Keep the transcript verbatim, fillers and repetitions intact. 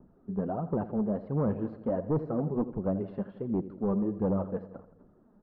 dollars, la Fondation a jusqu'à décembre pour aller chercher les trois mille dollars restants.